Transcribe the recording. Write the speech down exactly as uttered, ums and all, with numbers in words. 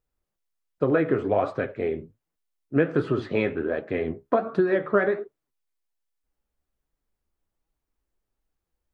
The Lakers lost that game. Memphis was handed that game. But to their credit,